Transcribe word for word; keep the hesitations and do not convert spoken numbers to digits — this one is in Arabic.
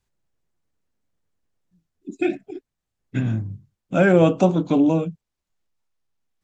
ايوه اتفق والله.